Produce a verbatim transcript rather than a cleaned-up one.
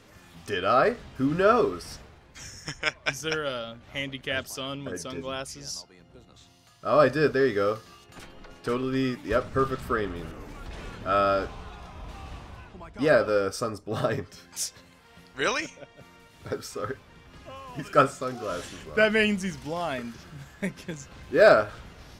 Did I? Who knows? Is there a handicapped son with I sunglasses? Oh, I did. There you go. Totally, yep, perfect framing. Uh, yeah, the son's blind. Really? I'm sorry. He's got sunglasses on. That means he's blind. yeah.